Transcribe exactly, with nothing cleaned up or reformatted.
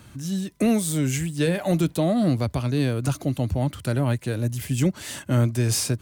Dit onze juillet, en deux temps, on va parler d'art contemporain tout à l'heure avec la diffusion de cette